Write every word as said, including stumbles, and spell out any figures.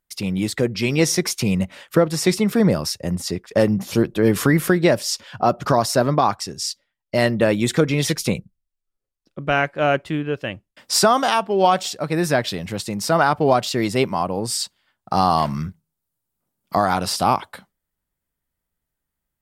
Use code genius sixteen for up to sixteen free meals and six and th- th- free free gifts up across seven boxes. And uh, use code genius sixteen. Back uh, to the thing. Some Apple Watch. Okay, this is actually interesting. Some Apple Watch Series eight models um, are out of stock.